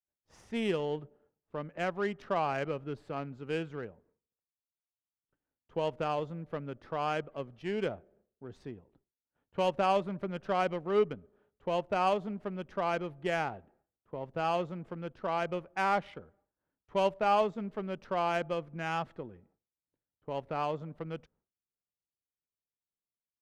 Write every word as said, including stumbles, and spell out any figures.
sealed from every tribe of the sons of Israel. twelve thousand from the tribe of Judah were sealed. twelve thousand from the tribe of Reuben. twelve thousand from the tribe of Gad. twelve thousand from the tribe of Asher. twelve thousand from the tribe of Naphtali. twelve thousand from the